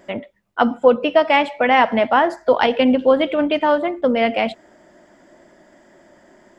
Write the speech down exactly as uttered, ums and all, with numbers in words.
अब फोर्टी का कैश पड़ा है अपने पास, तो I can deposit twenty thousand, तो मेरा कैश